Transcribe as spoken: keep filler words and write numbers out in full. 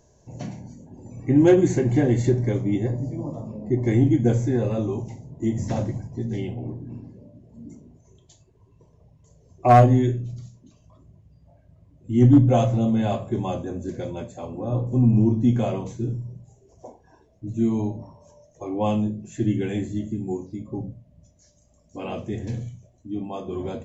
इनमें भी संख्या निश्चित कर दी है कि कहीं भी दस से ज्यादा लोग एक साथ इकट्ठे नहीं होंगे। आज ये भी प्रार्थना मैं आपके माध्यम से करना चाहूंगा उन मूर्तिकारों से जो भगवान श्री गणेश जी की मूर्ति को बनाते हैं, जो माँ दुर्गा